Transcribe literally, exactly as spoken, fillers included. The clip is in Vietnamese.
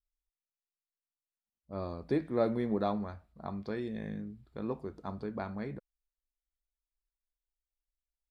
Ờ, tuyết rơi nguyên mùa đông mà, âm tới cái lúc thì âm tới ba mấy độ.